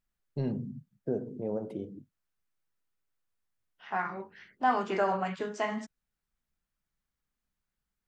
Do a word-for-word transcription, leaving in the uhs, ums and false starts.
嗯，是没有问题。好，那我觉得我们就这样